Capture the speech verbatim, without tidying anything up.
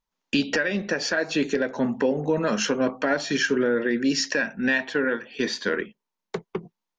I trenta saggi che la compongono sono apparsi sulla rivista Natural History.